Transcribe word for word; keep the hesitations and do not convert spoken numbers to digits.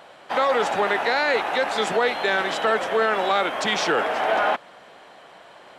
Noticed when a guy gets his weight down, he starts wearing a lot of T-shirts.